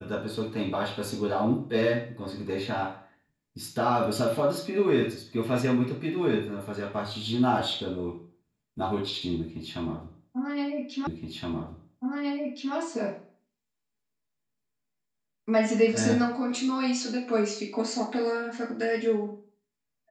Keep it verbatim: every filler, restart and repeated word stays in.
da pessoa que tá embaixo para segurar um pé, conseguir deixar estável, sabe? Fora as piruetas, porque eu fazia muita pirueta, né? Eu fazia parte de ginástica no, na rotina, que a gente chamava. Ah, é? Que, ma... que a gente chamava. Ah, é? Que massa. Mas e daí você é. não continuou isso depois? Ficou só pela faculdade ou...